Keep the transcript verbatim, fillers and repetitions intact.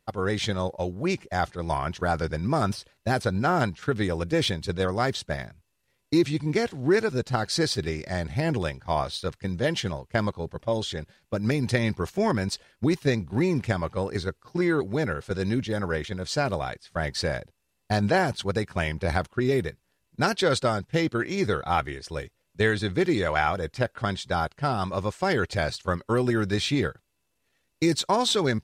operational a week after launch rather than months, that's a non-trivial addition to their lifespan. If you can get rid of the toxicity and handling costs of conventional chemical propulsion but maintain performance, we think Green Chemical is a clear winner for the new generation of satellites, Frank said. And that's what they claim to have created. Not just on paper either, obviously. There's a video out at TechCrunch dot com of a fire test from earlier this year. It's also important